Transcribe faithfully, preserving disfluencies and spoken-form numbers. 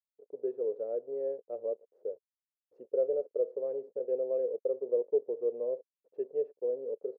To běželo řádně a hladce. Přípravě na zpracování jsme věnovali opravdu velkou pozornost, včetně školení okrskových